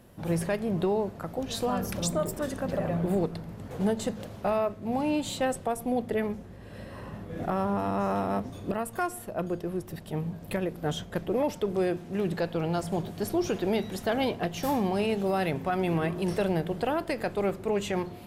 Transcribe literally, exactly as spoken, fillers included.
происходить до какого числа? шестнадцатого декабря. Вот. Значит, мы сейчас посмотрим рассказ об этой выставке коллег наших, которые, ну, чтобы люди, которые нас смотрят и слушают, имеют представление, о чем мы говорим, помимо интернет-утраты, которая, впрочем,